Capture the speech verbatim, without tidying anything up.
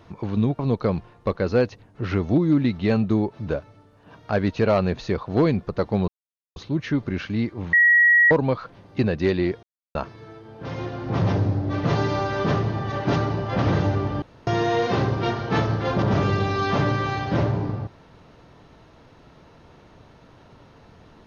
внукам показать живую легенду «Да». А ветераны всех войн по такому случаю пришли в формах и надели «На».